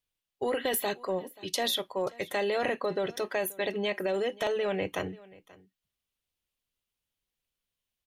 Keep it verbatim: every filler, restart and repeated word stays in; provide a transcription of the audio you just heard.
Ur gezako, itsasoko eta lehorreko dortoka ezberdinak daude talde honetan.